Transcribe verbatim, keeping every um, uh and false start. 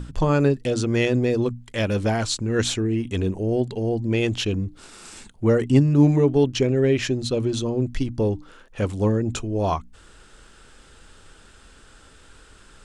upon it as a man may look at a vast nursery in an old, old mansion where innumerable generations of his own people have learned to walk.